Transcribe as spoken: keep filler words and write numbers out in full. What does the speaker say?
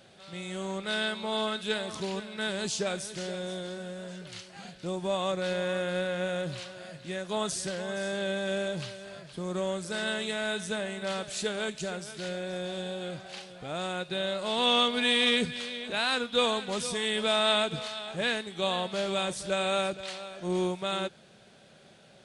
میونه موج خون نشسته دوباره یه قصه تو روزه زینب شکسته بعد عمری درد و مصیبت هنگام وصلت اومد